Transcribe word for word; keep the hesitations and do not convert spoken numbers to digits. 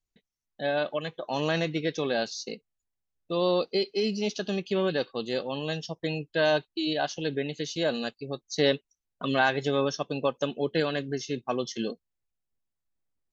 আহ, অনেকটা অনলাইনের দিকে চলে আসছে। তো এই এই জিনিসটা তুমি কিভাবে দেখো, যে অনলাইন শপিংটা কি আসলে বেনিফিশিয়াল, নাকি হচ্ছে আমরা আগে যেভাবে শপিং করতাম ওটাই অনেক বেশি ভালো ছিল?